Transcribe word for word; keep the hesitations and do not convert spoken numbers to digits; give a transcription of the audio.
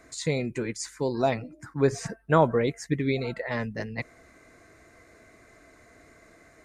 chain to its full length, with no breaks between it and the next.